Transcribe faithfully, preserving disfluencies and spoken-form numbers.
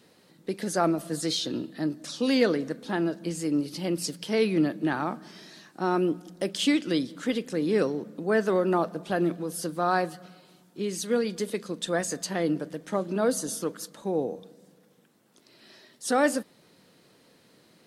because I'm a physician, and clearly the planet is in the intensive care unit now, um, acutely, critically ill. Whether or not the planet will survive is really difficult to ascertain, but the prognosis looks poor. So as a